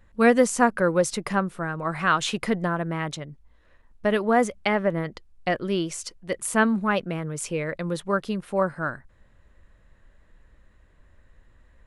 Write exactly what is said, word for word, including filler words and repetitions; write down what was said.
Where the succor was to come from or how she could not imagine, but it was evident, at least, that some white man was here and was working for her.